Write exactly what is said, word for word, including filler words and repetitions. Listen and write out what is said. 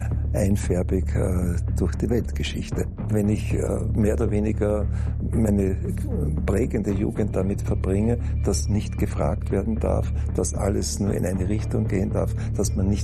einfärbig äh, durch die Weltgeschichte. Wenn ich äh, mehr oder weniger meine prägende Jugend damit verbringe, dass nicht gefragt werden darf, dass alles nur in eine Richtung gehen darf, dass man nicht